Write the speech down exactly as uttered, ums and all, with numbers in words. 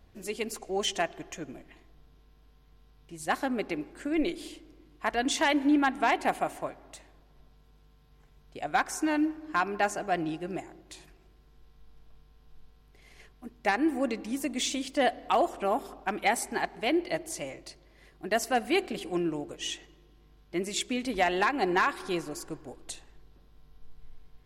sich ins Großstadtgetümmel. Die Sache mit dem König hat anscheinend niemand weiterverfolgt. Die Erwachsenen haben das aber nie gemerkt. Und dann wurde diese Geschichte auch noch am ersten Advent erzählt. Und das war wirklich unlogisch, denn sie spielte ja lange nach Jesus Geburt.